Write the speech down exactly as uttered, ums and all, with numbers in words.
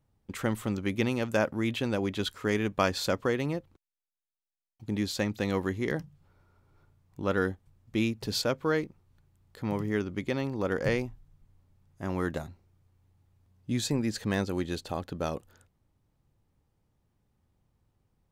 trim from the beginning of that region that we just created by separating it. We can do the same thing over here. Letter B to separate. Come over here to the beginning, letter A, and we're done. Using these commands that we just talked about,